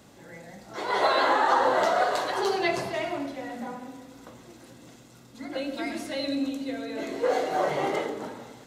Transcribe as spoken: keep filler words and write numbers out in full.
Until the next day when Kiana found me. Thank you for saving me, Kyo-Yo.